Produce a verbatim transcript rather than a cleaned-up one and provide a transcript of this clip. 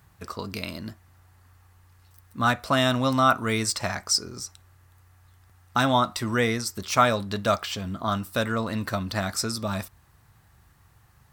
political gain. My plan will not raise taxes. I want to raise the child deduction on federal income taxes by